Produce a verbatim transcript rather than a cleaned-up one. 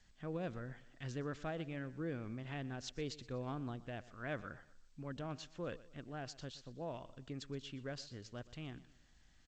However, as they were fighting in a room and had not space to go on like that forever, Mordaunt's foot at last touched the wall against which he rested his left hand.